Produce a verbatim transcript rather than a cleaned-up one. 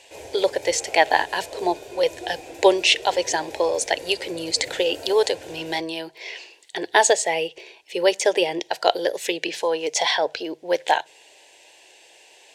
look at this together, I've come up with a bunch of examples that you can use to create your dopamine menu. And as I say, if you wait till the end, I've got a little freebie for you to help you with that.